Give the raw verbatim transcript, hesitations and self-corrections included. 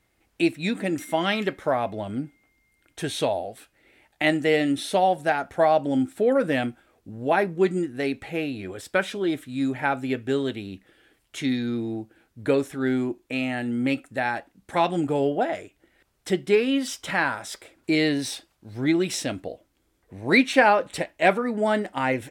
if you can find a problem to solve and then solve that problem for them, why wouldn't they pay you? Especially if you have the ability to go through and make that problem go away. Today's task is really simple. Reach out to everyone I've